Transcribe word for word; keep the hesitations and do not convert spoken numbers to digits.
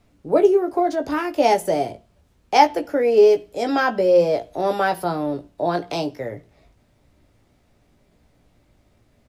Where do you record your podcast at? At the crib, in my bed, on my phone, on Anchor.